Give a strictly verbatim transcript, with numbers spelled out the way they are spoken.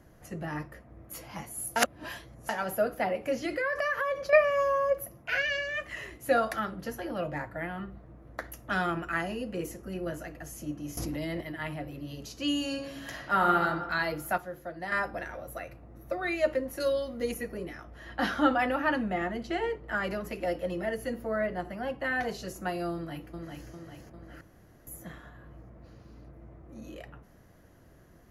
to back test. I was so excited because your girl got hundreds. Ah! So um, just like a little background, um, I basically was like a C D student, and I have A D H D. Um, I suffered from that when I was like three up until basically now. Um, I know how to manage it. I don't take like any medicine for it, nothing like that. It's just my own like, own like, own like, own like. Yeah.